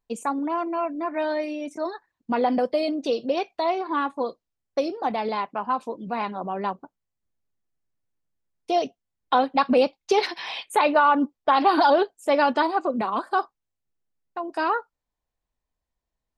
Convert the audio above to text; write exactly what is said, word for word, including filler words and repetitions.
thì xong nó nó nó rơi xuống. Mà lần đầu tiên chị biết tới hoa phượng tím ở Đà Lạt và hoa phượng vàng ở Bảo Lộc chứ ở đặc biệt chứ Sài Gòn toàn ở ừ, Sài Gòn toàn hoa phượng đỏ không, không có.